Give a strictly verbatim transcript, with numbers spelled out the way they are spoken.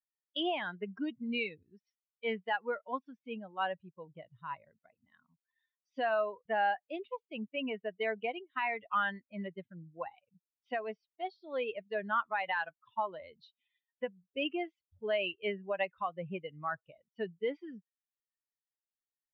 And the good news is that we're also seeing a lot of people get hired right now. So the interesting thing is that they're getting hired on in a different way. So especially if they're not right out of college, the biggest play is what I call the hidden market. So this is